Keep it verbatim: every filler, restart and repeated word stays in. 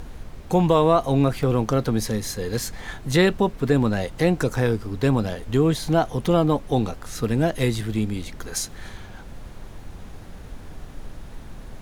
こんばんは。音楽評論家の富澤一世です。 ジェイポップ でもない演歌歌謡曲でもない良質な大人の音楽、それがエイジフリーミュージックです。